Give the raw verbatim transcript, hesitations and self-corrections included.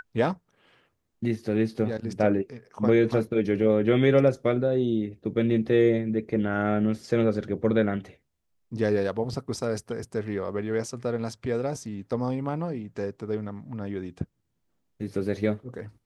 ¿Ya? Listo, listo. Ya, listo. Dale. Eh, Juan, Voy detrás Juan, tuyo. Yo, yo miro la espalda y tú pendiente de que nada nos, se nos acerque por delante. ya, ya, ya. Vamos a cruzar este, este río. A ver, yo voy a saltar en las piedras y toma mi mano y te, te doy una, una ayudita. Listo, Sergio. Ok.